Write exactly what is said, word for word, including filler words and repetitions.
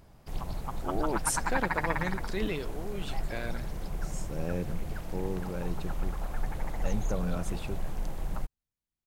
Putz, cara, eu tava vendo o trailer hoje, cara. Sério, pô, velho, tipo... É, então, eu assisti o